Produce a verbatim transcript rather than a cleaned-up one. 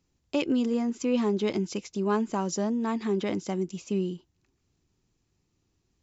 eight million three hundred sixty-one thousand nine hundred seventy-three